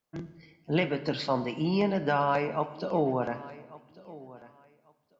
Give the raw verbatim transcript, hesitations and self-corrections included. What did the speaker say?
Libbet er fan de iene dei op de oare.